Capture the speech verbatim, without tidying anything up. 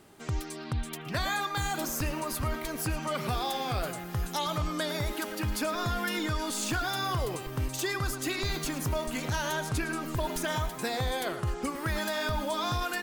Now Madison was working super hard on a makeup tutorial show. She was teaching smoky eyes to folks out there who really wanted